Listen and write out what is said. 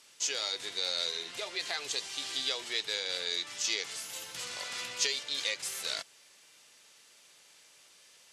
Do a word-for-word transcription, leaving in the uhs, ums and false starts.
是啊，这个耀越太阳城 T T 耀越的 J X J E X 啊。